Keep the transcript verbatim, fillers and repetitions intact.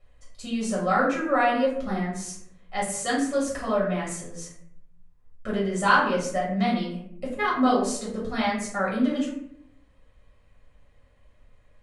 to use a larger variety of plants as senseless color masses. But it is obvious that many, if not most, of the plants are individual